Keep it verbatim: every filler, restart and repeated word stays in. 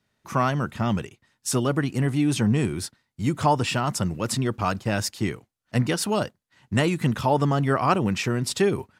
Crime or comedy, celebrity interviews or news, you call the shots on what's in your podcast queue. And guess what? Now you can call them on your auto insurance too